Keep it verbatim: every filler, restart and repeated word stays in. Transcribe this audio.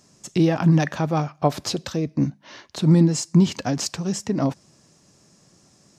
eher undercover aufzutreten, zumindest nicht als Touristin auf.